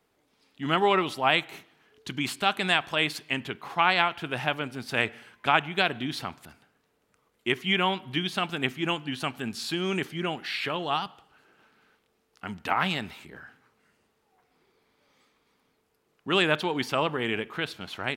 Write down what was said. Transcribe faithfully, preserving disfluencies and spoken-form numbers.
You remember what it was like to be stuck in that place and to cry out to the heavens and say, God, you got to do something. If you don't do something, if you don't do something soon, if you don't show up, I'm dying here. Really, that's what we celebrated at Christmas, right?